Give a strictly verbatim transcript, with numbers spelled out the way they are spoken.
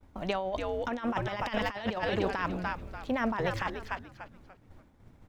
เดี๋ยวเอานามบัตรไปแล้วกันนะคะแล้วเดี๋ยวไปดูตามที่นามบัตรเลยค่ะ